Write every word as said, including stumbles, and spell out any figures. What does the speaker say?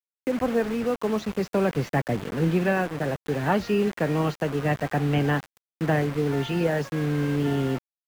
por derribo com si aquesta ola que està caient. Un llibre de lectura àgil, que no està lligat a cap mena d'ideologies ni